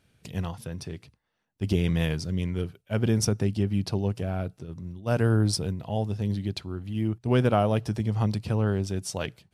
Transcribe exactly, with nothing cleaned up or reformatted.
inauthentic the game is. I mean, the evidence that they give you to look at, the letters and all the things you get to review. The way that I like to think of Hunt a Killer is it's like